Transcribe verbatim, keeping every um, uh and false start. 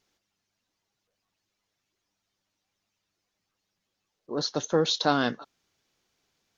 It was the first time.